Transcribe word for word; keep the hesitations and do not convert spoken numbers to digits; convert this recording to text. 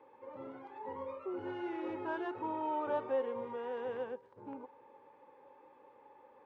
Ditele pure per me